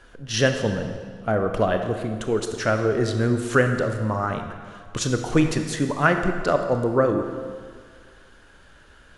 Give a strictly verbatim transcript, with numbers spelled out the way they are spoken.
Gentleman, I replied, looking towards the traveller, is no friend of mine, but an acquaintance whom I picked up on the road.